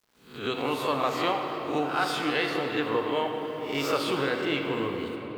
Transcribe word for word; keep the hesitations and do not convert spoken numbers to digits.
de transformation pour assurer son développement et sa souveraineté économique.